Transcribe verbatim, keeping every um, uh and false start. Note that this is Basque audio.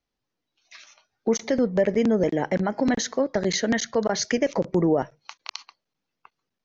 Uste dut berdindu dela emakumezko eta gizonezko bazkide kopurua.